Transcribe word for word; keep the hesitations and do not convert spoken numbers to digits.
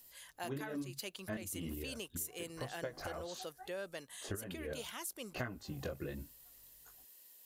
uh, currently taking place in Elia, Phoenix, in uh, the north of Durban. Serenia, Security has been... County Dublin.